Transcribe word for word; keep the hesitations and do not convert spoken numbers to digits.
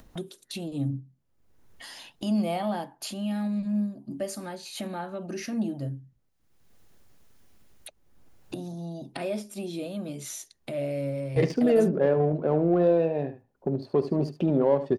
do que tinha. E nela tinha um, um personagem que chamava Bruxonilda. E aí as Trigêmeas, É é, isso elas. mesmo, é um, é um é como se fosse um spin-off